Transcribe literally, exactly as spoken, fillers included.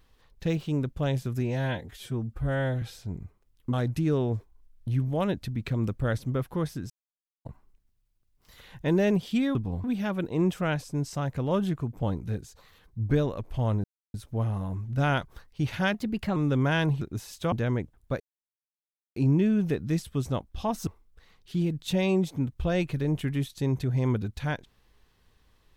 taking the place of the actual person. Ideal, you want it to become the person, but of course it's not. And then here we have an interesting psychological point that's built upon as well, that he had to become the man at the start of the pandemic, but he knew that this was not possible. He had changed, and the plague had introduced into him a detachment